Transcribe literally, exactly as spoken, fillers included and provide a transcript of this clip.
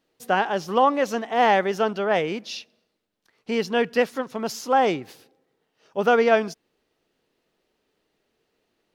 that as long as an heir is underage, he is no different from a slave, although he owns